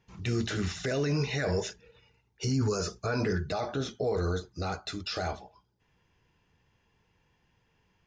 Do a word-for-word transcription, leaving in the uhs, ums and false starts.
Due to failing health, he was under doctor's orders not to travel.